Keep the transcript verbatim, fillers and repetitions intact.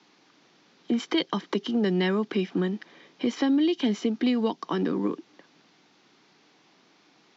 Instead of taking the narrow pavement, his family can simply walk on the road.